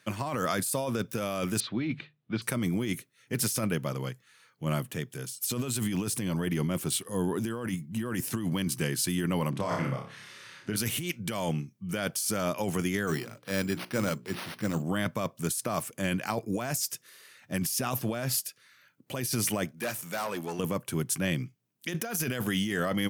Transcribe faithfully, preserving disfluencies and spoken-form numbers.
And hotter. I saw that uh, this week, this coming week, it's a Sunday, by the way, when I've taped this. So those of you listening on Radio Memphis, or they're already you're already through Wednesday, so you know what I'm talking about. There's a heat dome that's uh, over the area, and it's gonna it's gonna ramp up the stuff. And out west and southwest, places like Death Valley will live up to its name. It does it every year. I mean,